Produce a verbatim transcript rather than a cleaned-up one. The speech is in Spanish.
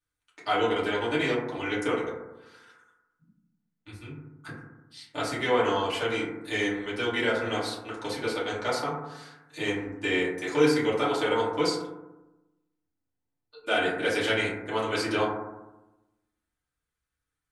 algo que no tenga contenido, como el electrónico. Ujú. Así que bueno, Johnny, eh, me tengo que ir a hacer unas, unas cositas acá en casa. Eh, ¿te, te jodes si cortamos y hablamos después? Dale, gracias, Johnny. Te mando un besito.